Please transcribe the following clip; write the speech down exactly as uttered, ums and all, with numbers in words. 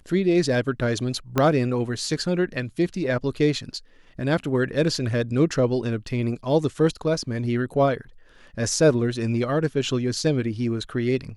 Three days' advertisements brought in over six hundred fifty applications, and afterward Edison had no trouble in obtaining all the first-class men he required, as settlers in the artificial Yosemite he was creating.